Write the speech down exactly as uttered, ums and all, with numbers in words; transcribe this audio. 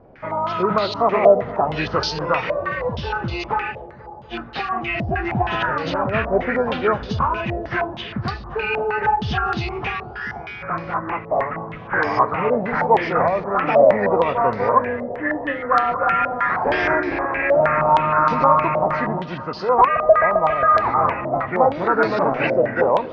음악 장비셨습니다. 대표적이죠. 가슴으로 볼 수가 없어요. 땅콩이 들어갔던데요. 그 사람 또 박수를 부르고 있었어요. 많았죠. 전화벨만 있었는데요.